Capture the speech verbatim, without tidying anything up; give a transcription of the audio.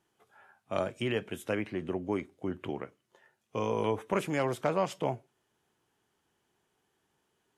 или представителей другой культуры. Впрочем, я уже сказал, что